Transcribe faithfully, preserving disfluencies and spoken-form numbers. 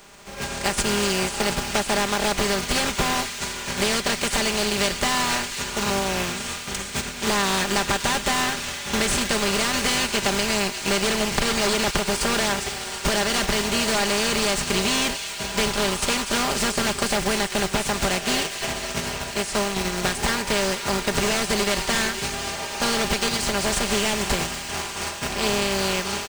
casi se les pasará más rápido el tiempo, de otras que salen en libertad, como la, la patata, un besito muy grande, que también eh, le dieron un premio ayer las profesoras por haber aprendido a leer y a escribir dentro del centro. Esas son las cosas buenas que nos pasan por aquí, que son bastante, aunque privados de libertad, todo lo pequeño se nos hace gigante. Eh,